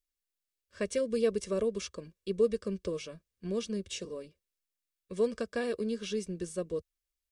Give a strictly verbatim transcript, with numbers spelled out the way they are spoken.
Хотел бы я быть воробушком, и бобиком тоже, можно и пчелой. Вон какая у них жизнь беззаботная.